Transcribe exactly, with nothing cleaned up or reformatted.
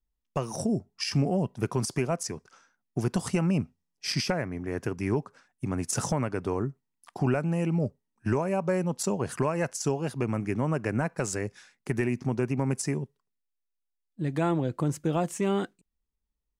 פרחו שמועות וקונספירציות, ובתוך ימים, שישה ימים ליתר דיוק, עם הניצחון הגדול, כולן נעלמו. לא היה בהן עוד צורך, לא היה צורך במנגנון הגנה כזה כדי להתמודד עם המציאות. לגמרי, קונספירציה